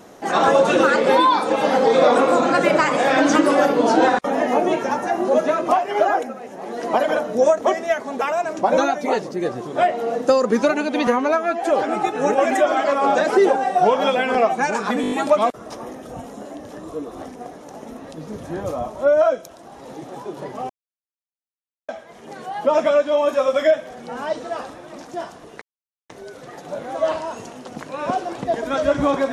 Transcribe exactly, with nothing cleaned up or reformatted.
ঠিক আছে ঠিক আছে তো ওর ভিতরে ঢুকে তুমি ঝামেলা করছো। कितना जल्दी हो गया।